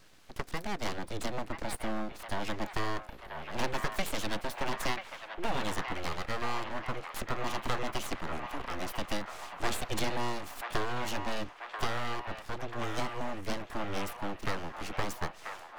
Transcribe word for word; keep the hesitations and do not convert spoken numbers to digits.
To tragedia, no to idziemy po prostu w to, żeby to, żeby zakreślić, żeby to w stolicy było niezapomniane, bo przy pomorze prawne też się pamiętam, a niestety właśnie idziemy w to, żeby te obchody były jedną wielką miejską traumą. Proszę Państwa,